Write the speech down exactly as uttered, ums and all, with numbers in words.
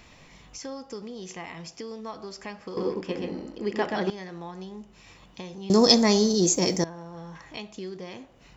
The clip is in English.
so to me it's like I'm still not those kind who can wake up early in the morning and you know N I E is at the N T U there